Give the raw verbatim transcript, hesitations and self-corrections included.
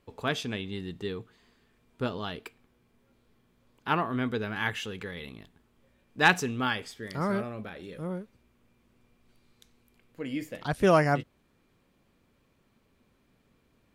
question I needed to do, but like I don't remember them actually grading it. That's in my experience. Right. I don't know about you. All right. What do you think? I feel like I've